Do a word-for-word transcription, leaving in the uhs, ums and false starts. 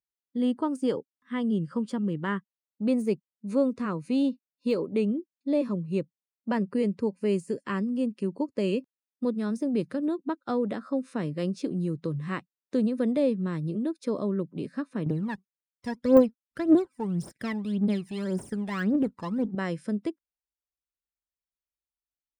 Lý Quang Diệu, hai nghìn không trăm mười ba. Biên dịch, Vương Thảo Vi, hiệu đính, Lê Hồng Hiệp. Bản quyền thuộc về dự án nghiên cứu quốc tế. Một nhóm riêng biệt các nước Bắc Âu đã không phải gánh chịu nhiều tổn hại từ những vấn đề mà những nước châu Âu lục địa khác phải đối mặt. Theo tôi, các nước vùng Scandinavia xứng đáng được có một bài phân tích